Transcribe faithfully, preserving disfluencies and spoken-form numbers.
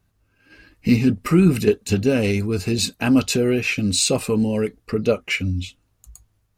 He had proved it today with his amateurish and sophomoric productions.